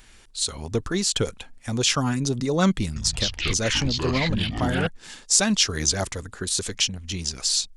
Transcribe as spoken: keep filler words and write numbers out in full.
So the priesthood and the shrines of the Olympians kept possession of the Roman Empire centuries after the crucifixion of Jesus.